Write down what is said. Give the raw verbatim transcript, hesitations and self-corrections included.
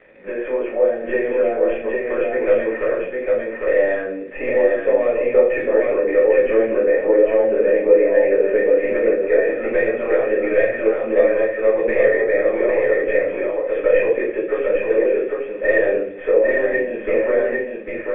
This was when James and I were first becoming first becoming friends, and he was still on he got two versions before he joined the band. Before he joined the band, anybody any of the anybody of the guys in the band around in New Mexico, in New Mexico, the Bay Area bands, we all have bands, we all have special gifted, special gifted persons, and so we were getting to be friends, getting to be friends.